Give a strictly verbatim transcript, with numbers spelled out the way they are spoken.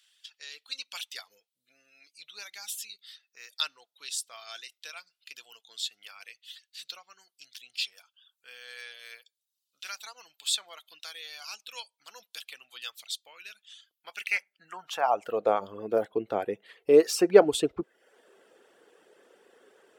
Eh, quindi partiamo. I due ragazzi eh, hanno questa lettera che devono consegnare, si trovano in trincea. Eh, della trama non possiamo raccontare altro, ma non perché non vogliamo fare spoiler, ma perché non c'è altro da, da raccontare. E seguiamo sempre...